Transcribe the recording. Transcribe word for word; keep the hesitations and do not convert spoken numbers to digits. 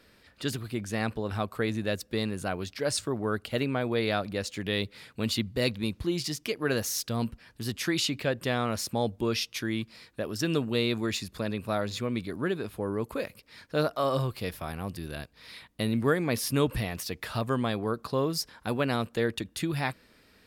Just a quick example of how crazy that's been is I was dressed for work, heading my way out yesterday when she begged me, please just get rid of the stump. There's a tree she cut down, a small bush tree that was in the way of where she's planting flowers, and she wanted me to get rid of it for her real quick. So I thought, oh, okay, fine, I'll do that. And wearing my snow pants to cover my work clothes, I went out there, took two hack